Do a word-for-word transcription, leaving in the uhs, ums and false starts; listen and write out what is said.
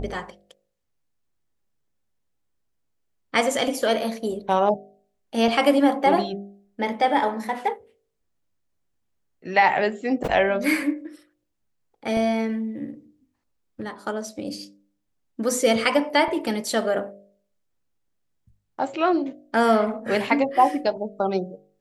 بتاعتك. عايزة أسألك سؤال أخير. خلاص. هي الحاجة دي مرتبة؟ قولي. مرتبة أو مخدة؟ لا بس انت قربت. أم... لا خلاص ماشي. بصي، هي الحاجة بتاعتي كانت شجرة. اصلا. اه. والحاجة بتاعتي كانت بطانية.